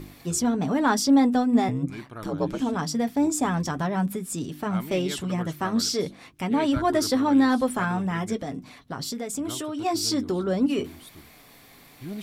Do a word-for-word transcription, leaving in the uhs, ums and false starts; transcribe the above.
也希望每位老师们都能透过不同老师的分享，找到让自己放飞舒压的方式。感到疑惑的时候呢，不妨拿这本老师的新书《厌世读论语》。